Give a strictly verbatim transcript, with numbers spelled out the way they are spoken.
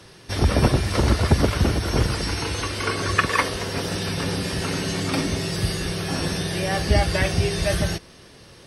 यहाँ से आप बैंक यूज कर सकते हैं।